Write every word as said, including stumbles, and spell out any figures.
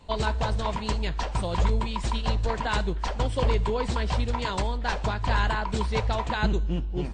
Lá com as novinha, só de uísque importado. Não sou D dois, mas tiro minha onda com a cara do Z calcado.